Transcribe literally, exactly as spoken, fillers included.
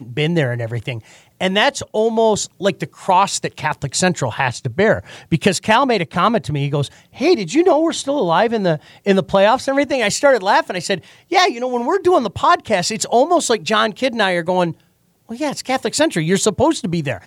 been there and everything. And that's almost like the cross that Catholic Central has to bear. Because Cal made a comment to me. He goes, hey, did you know we're still alive in the in the playoffs and everything? I started laughing. I said, yeah, you know, when we're doing the podcast, it's almost like John Kidd and I are going, well, yeah, it's Catholic Central. You're supposed to be there.